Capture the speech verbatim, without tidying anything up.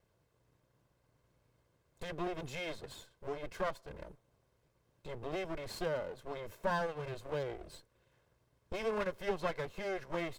Do you believe in Jesus? Will you trust in him? Do you believe what he says? Will you follow in his ways? Even when it feels like a huge waste